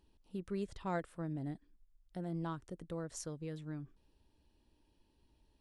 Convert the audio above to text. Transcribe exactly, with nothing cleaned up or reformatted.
He breathed hard for a minute, and then knocked at the door of Sylvia's room.